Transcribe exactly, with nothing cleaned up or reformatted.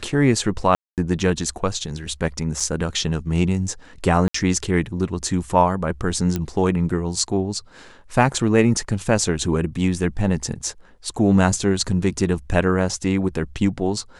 Curious replied to the judge's questions respecting the seduction of maidens, gallantries carried a little too far by persons employed in girls' schools, facts relating to confessors who had abused their penitents, schoolmasters convicted of pederasty with their pupils,